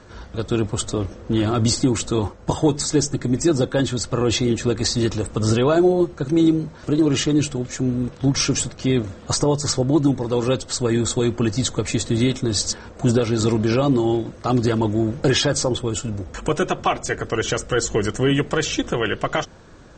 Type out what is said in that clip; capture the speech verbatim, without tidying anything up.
который просто мне объяснил, что поход в Следственный комитет заканчивается превращением человека-свидетеля в подозреваемого, как минимум. Принял решение, что, в общем, лучше все-таки оставаться свободным, продолжать свою, свою политическую, общественную деятельность, пусть даже из-за рубежа, но там, где я могу решать сам свою судьбу. Вот эта партия, которая сейчас происходит, вы ее просчитывали? Пока